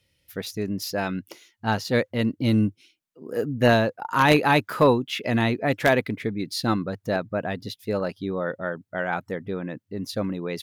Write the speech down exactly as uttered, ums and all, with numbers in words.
for students. Um, uh, so in in the I I coach and I, I try to contribute some, but uh, but I just feel like you are, are are out there doing it in so many ways.